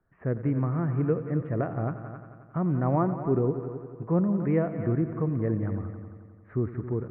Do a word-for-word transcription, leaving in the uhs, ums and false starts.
ᱥᱟᱹᱨᱫᱤ ᱢᱟᱦᱟ ᱦᱤᱞᱳᱜ ᱮᱢ ᱪᱟᱞᱟᱜᱼᱟ, ᱟᱢ ᱱᱟᱣᱟᱱ ᱯᱩᱨᱟᱹᱣ ᱜᱚᱱᱚᱝ ᱨᱮᱭᱟᱜ ᱫᱩᱨᱤᱵ ᱠᱚᱢ ᱧᱮᱞ ᱧᱟᱢᱟ᱾ ᱥᱩᱨ ᱥᱩᱯᱩᱨ